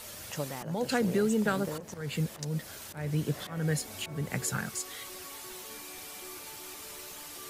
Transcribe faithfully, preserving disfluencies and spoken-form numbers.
a multi-billion dollar corporation owned by the eponymous Cuban exiles.